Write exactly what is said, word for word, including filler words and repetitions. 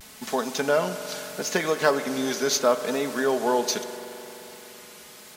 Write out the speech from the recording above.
Important to know. Let's take a look how we can use this stuff in a real world situation.